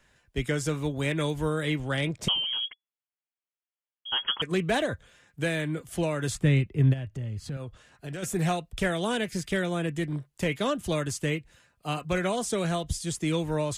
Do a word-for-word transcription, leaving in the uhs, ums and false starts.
because of a win over a ranked team better than Florida State in that day. So it doesn't help Carolina because Carolina didn't take on Florida State, uh, but it also helps just the overall